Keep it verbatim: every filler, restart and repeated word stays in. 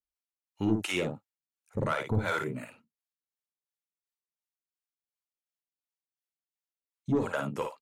Lukija Raiku Häyrinen. Johdanto.